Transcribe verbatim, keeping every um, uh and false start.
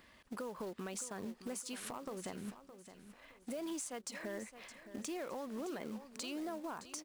Go hope, my son, lest you follow them." Then he said to her, "Dear old woman, do you know what?